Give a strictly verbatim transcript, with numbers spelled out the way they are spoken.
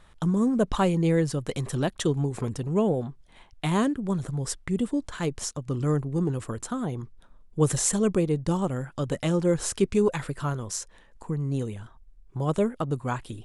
among the pioneers of the intellectual movement in Rome, and one of the most beautiful types of the learned woman of her time, was a celebrated daughter of the elder Scipio Africanus, Cornelia, mother of the Gracchi.